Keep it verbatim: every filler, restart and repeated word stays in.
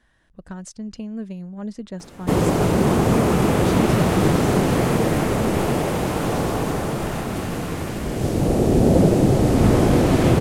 but Konstantin Levine wanted to justify himself.